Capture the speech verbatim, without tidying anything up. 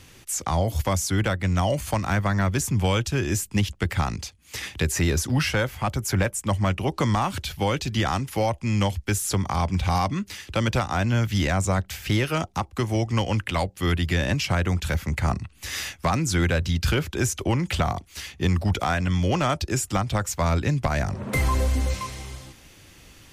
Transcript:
Auch was Söder genau von Aiwanger wissen wollte, ist nicht bekannt. Der C S U-Chef hatte zuletzt nochmal Druck gemacht, wollte die Antworten noch bis zum Abend haben, damit er eine, wie er sagt, faire, abgewogene und glaubwürdige Entscheidung treffen kann. Wann Söder die trifft, ist unklar. In gut einem Monat ist Landtagswahl in Bayern.